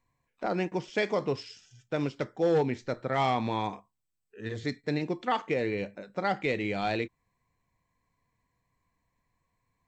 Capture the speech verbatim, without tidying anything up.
Tämä on niin kuin sekoitus tämmöistä koomista draamaa ja sitten niin kuin tragedia, tragediaa, eli